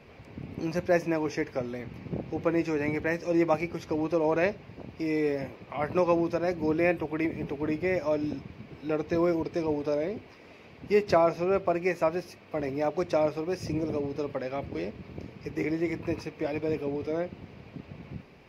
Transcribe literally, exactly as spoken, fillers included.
उनसे price negotiate कर लें, ऊपर नीचे हो जाएंगे प्राइस। और ये बाकी कुछ कबूतर और है, ये आठ नौ कबूतर है, गोले हैं टुकड़ी टुकड़ी के और लड़ते हुए उड़ते कबूतर हैं। ये चार सौ रुपये पर के हिसाब से पड़ेंगे आपको, चार सौ रुपये सिंगल कबूतर पड़ेगा आपको। ये ये देख लीजिए कितने अच्छे प्यारे प्यारे कबूतर हैं।